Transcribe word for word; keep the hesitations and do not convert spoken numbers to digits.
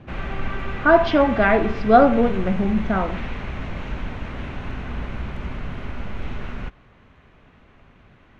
Har Cheong Gai is well known in my hometown.